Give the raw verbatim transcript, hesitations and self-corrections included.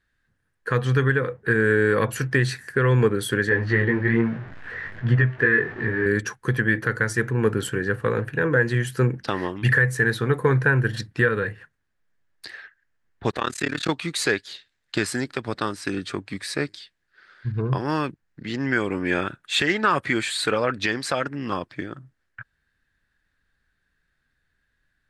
Kadroda böyle e, absürt değişiklikler olmadığı sürece, yani Jalen Green gidip de e, çok kötü bir takas yapılmadığı sürece falan filan, bence Houston Tamam. birkaç sene sonra contender, ciddi aday. Potansiyeli çok yüksek. Kesinlikle potansiyeli çok yüksek. Hı hı. Ama bilmiyorum ya. Şey ne yapıyor şu sıralar? James Harden ne yapıyor?